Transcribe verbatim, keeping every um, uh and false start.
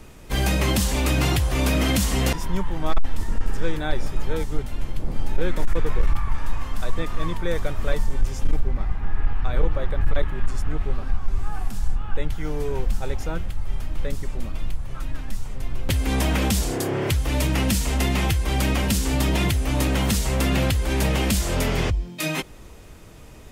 This new Puma, it's very nice, it's very good, very comfortable. I think any player can fly it with this new Puma. I hope I can fly it with this new Puma. Thank you, Alexandre. Thank you, Puma.